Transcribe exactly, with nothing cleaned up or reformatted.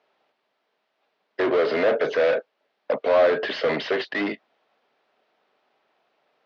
It was an epithet applied to some sixty